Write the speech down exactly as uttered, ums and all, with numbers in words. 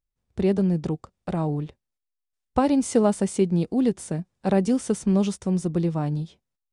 Преданный друг Рауль. Парень с села соседней улицы родился с множеством заболеваний.